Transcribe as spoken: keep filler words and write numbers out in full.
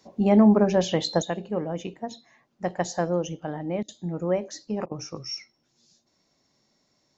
Hi ha nombroses restes arqueològiques de caçadors i baleners noruecs i russos.